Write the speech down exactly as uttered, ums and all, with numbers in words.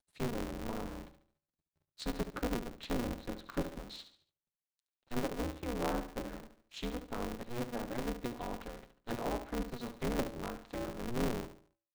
feeling in mind, since it couldn't change since Christmas. And that when he arrived there, she would find that he had had everything altered, and all traces of Anna's life there removed.